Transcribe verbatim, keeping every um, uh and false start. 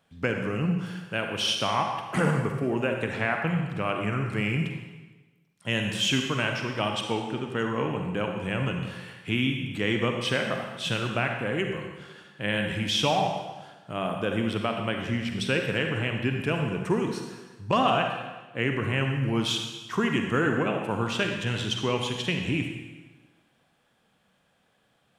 bedroom. That was stopped before that could happen. God intervened, and supernaturally God spoke to the Pharaoh and dealt with him, and he gave up Sarah, sent her back to Abram, and he saw uh, that he was about to make a huge mistake, and Abraham didn't tell him the truth. But Abraham was treated very well for her sake. Genesis twelve sixteen. He